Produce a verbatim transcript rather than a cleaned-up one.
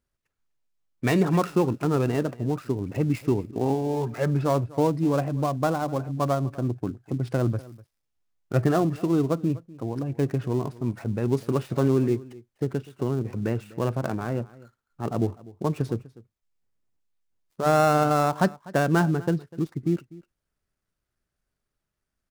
مع اني حمار شغل، انا بني ادم حمار شغل، بحب الشغل، اوه ما بحبش اقعد فاضي، ولا احب اقعد بلعب، ولا احب اقعد اعمل الكلام ده كله، بحب اشتغل بس. لكن اول ما الشغل يضغطني، طب والله كده كده شغلانه اصلا ما بحبهاش، بص بقى الشيطان يقول لي إيه؟ كده كده الشغلانه ما بحبهاش ولا فارقه معايا، على ابوها وامشي اسيبها. فحتى مهما كانت الفلوس كتير،